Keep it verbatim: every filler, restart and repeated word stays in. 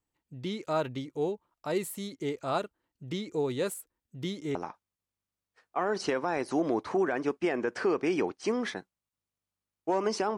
DRDO, ICAR, DoS, DA 而且外祖母突然就变得特别有精神。我们想